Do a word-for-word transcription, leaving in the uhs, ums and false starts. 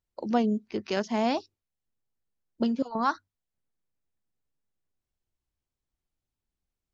của mình, kiểu kiểu thế. Bình thường á.